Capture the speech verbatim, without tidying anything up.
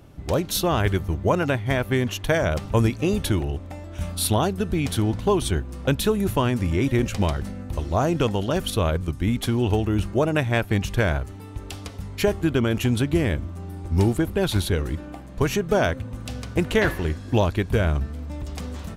Right side of the one and a half inch tab on the A tool, slide the B tool closer until you find the eight inch mark, aligned on the left side of the B tool holder's one and a half inch tab. Check the dimensions again, move if necessary, push it back, and carefully lock it down.